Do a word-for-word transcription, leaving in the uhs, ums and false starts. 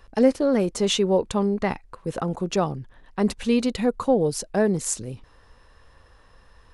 A little later she walked on deck with Uncle John and pleaded her cause earnestly.